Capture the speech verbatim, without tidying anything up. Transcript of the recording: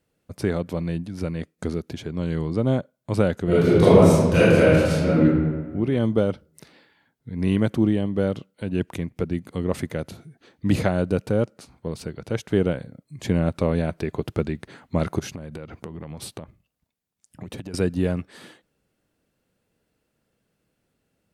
a cé hatvannégy zenék között is egy nagyon jó zene. Az elkövető Thomas Dettert nevű úriember, német úriember, egyébként pedig a grafikát Michael Dettert, valószínűleg a testvére csinálta, a játékot pedig Markus Schneider programozta. Úgyhogy ez egy ilyen